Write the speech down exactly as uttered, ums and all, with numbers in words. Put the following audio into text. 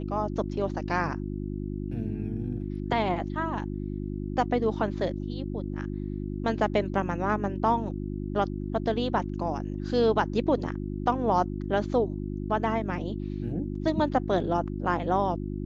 ก็จบที่โอซาก้าแต่ถ้าจะไปดูคอนเสิร์ตที่ญี่ปุ่นอ่ะมันจะเป็นประมาณว่ามันต้องลอตลอตเตอรี่บัตรก่อนคือบัตรญี่ปุ่นอ่ะต้องล็อตแล้วสุ่มว่าได้ไหมซึ่งมันจะเปิดล็อตหลายรอบ